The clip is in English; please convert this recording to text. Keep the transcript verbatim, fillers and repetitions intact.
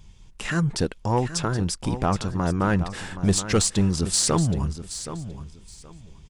Can't at all times keep out of my mind mistrustings of someone.